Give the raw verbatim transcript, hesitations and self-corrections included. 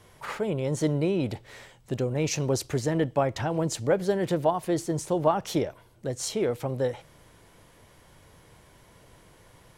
Ukrainians in need. The donation was presented by Taiwan's representative office in Slovakia. Let's hear from the